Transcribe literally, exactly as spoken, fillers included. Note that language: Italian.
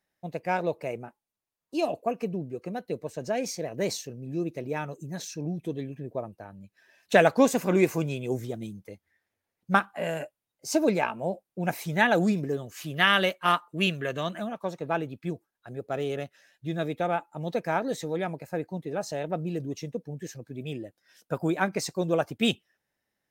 Montecarlo, ok, ma io ho qualche dubbio che Matteo possa già essere adesso il miglior italiano in assoluto degli ultimi quaranta anni. Cioè la corsa fra lui e Fognini, ovviamente. Ma eh, se vogliamo, una finale a Wimbledon, finale a Wimbledon, è una cosa che vale di più, a mio parere, di una vittoria a Montecarlo, e se vogliamo che fare i conti della serva, milleduecento punti sono più di mille. Per cui anche secondo l'A T P